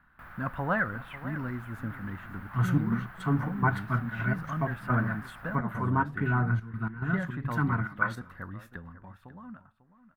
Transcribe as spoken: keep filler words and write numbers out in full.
Now Polaris relays this information to the team. Els murs són formats per carreus poc treballats, però formant filades ordenades utilitzant marcapasta.